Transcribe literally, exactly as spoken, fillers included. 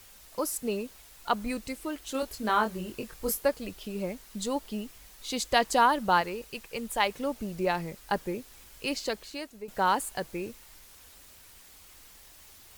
ਉਸ ਨੇ ਏ beautiful truth ਨਾਂ ਦੀ ਇੱਕ ਪੁਸਤਕ ਲਿਖੀ ਹੈ ਜੋ ਕੀ ਸ਼ਿਸ਼ਟਾਚਾਰ ਬਾਰੇ ਇੱਕ ਐਨਸਾਈਕਲੋਪੀਡੀਆ ਹੈ ਅਤੇ ਇਹ ਸ਼ਖਸੀਅਤ ਵਿਕਾਸ ਅਤੇ